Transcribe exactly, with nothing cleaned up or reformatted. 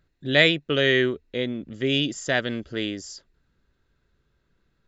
Lay blue in V seven, please.